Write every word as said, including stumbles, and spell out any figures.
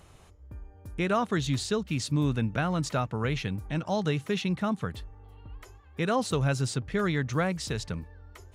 It offers you silky smooth and balanced operation and all-day fishing comfort. It also has a superior drag system.